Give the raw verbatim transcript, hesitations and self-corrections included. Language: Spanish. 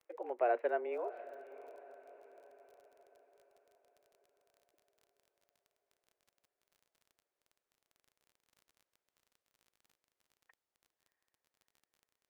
como para ser amigos.